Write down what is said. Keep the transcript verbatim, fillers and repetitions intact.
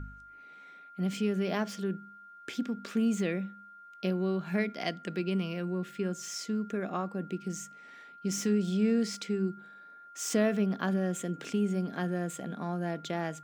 And if you're the absolute people pleaser, it will hurt at the beginning. It will feel super awkward because you're so used to serving others and pleasing others and all that jazz.